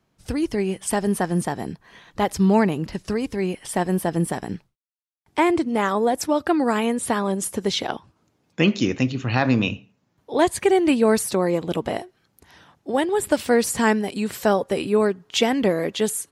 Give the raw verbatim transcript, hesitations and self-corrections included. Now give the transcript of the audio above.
three three seven seven seven. That's morning to three three seven seven seven. And now let's welcome Ryan Salins to the show. Thank you. Thank you for having me. Let's get into your story a little bit. When was the first time that you felt that your gender just